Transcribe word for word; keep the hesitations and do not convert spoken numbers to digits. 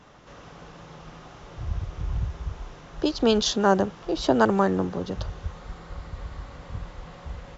пить меньше надо и все нормально будет